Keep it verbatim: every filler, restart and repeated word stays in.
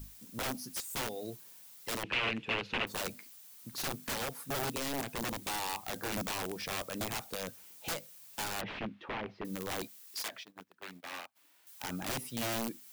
once it's full, it'll go into a sort of like some golf mini game, like a little bar, a green bar will show up, and you have to hit uh, shoot twice in the right section of the green bar. Um, and if you